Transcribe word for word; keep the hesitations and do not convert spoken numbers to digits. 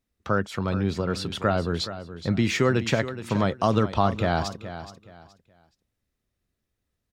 perks for my newsletter subscribers. And be sure to check for my other podcast,